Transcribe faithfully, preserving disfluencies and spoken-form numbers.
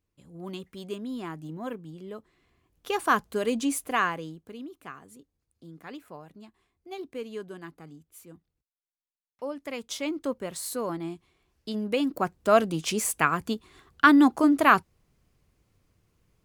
un'epidemia di morbillo che ha fatto registrare i primi casi in California nel periodo natalizio. Oltre cento persone in ben quattordici stati hanno contratto